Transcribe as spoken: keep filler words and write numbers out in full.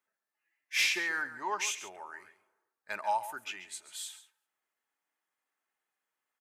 Share your story and offer Jesus.